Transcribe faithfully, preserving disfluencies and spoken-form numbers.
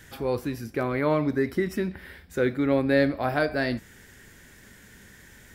whilst this is going on with their kitchen. So good on them. I hope they